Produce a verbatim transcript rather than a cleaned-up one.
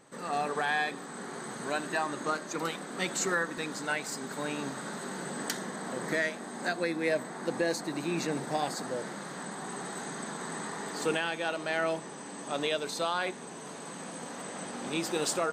uh, rag, run it down the butt joint, make sure everything's nice and clean. Okay, that way we have the best adhesion possible. So now I got a marrow on the other side, and he's going to start